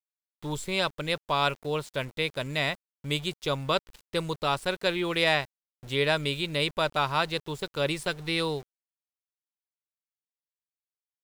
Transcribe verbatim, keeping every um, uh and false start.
तुसें अपने पार्कौर स्टंटें कन्नै मिगी चंभत ते मुतासर करी ओड़ेआ ऐ जेह्ड़ा मिगी नेईं पता हा जे तुस करी सकदे ओ।